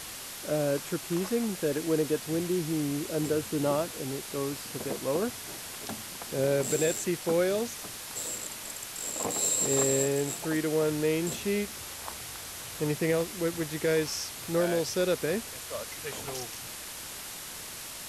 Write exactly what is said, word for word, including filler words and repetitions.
uh, trapezing, that it, when it gets windy he undoes the knot and it goes a bit lower. Uh, Benetzi foils and three to one main sheet. Anything else? What would you guys normal uh, setup, eh? It's got a traditional